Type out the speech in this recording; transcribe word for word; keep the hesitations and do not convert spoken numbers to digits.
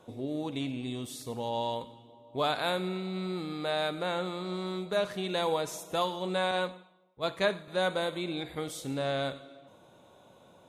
لليسرى وأما من بخل واستغنى وكذب بالحسنى